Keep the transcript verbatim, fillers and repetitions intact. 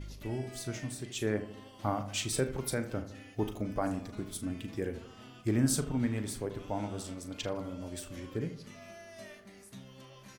То всъщност е, че а, шейсет процента от компаниите, които сме анкетирали, или не са променили своите планове за назначаване на нови служители,